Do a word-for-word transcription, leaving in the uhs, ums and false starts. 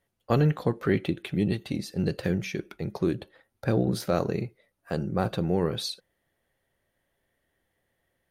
Unincorporated communities in the township include Powells Valley and Matamoras.